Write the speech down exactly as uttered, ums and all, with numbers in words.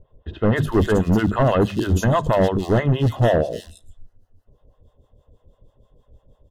experience within New College is now called Rainey Hall.